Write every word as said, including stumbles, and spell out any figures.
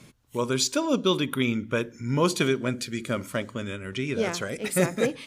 Well, there's still Ability Green, but most of it went to become Franklin Energy. That's yeah, right. Exactly.